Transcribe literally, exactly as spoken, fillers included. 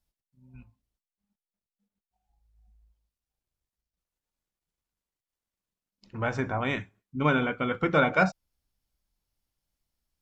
Mm. Me parece que está bien. Bueno, la- con respecto a la casa.